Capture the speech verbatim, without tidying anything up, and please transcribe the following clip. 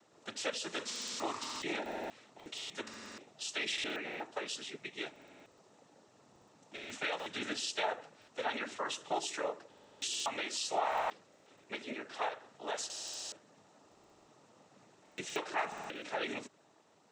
participants want to deal with keep them stationary in the places you begin. If you fail to do this step, then on your first pull stroke, you may slide, making your cut less. You feel confident in cutting